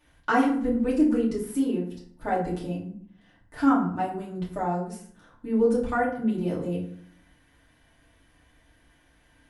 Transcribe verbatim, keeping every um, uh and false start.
"I have been wickedly deceived," cried the king. "Come, my winged frogs, we will depart immediately."